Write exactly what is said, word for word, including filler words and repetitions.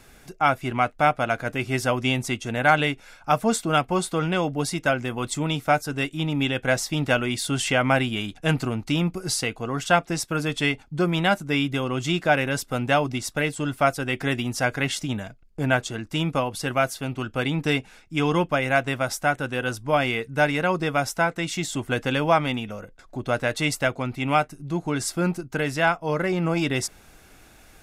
A afirmat Papa la cateheza audienței generale, a fost un apostol neobosit al devoțiunii față de inimile preasfinte a lui Isus și a Mariei, într-un timp, secolul șaptesprezece, dominat de ideologii care răspândeau disprețul față de credința creștină. În acel timp, a observat Sfântul Părinte, Europa era devastată de războaie, dar erau devastate și sufletele oamenilor. Cu toate acestea, a continuat, Duhul Sfânt trezea o reînnoire